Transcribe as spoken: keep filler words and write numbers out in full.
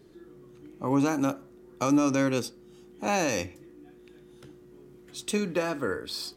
Or was that not? Oh no, there it is. Hey, it's two Devers.